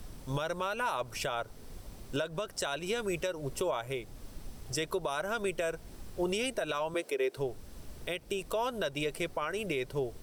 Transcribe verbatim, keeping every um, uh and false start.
मरमाला आबशार लॻभॻि चालीह मीटर ऊचो आहे जेको ॿारहं मीटर उन्हीअ तलाउ में किरे थो ऐं टीकॉन नदीअ खे पाणी ॾिए थो।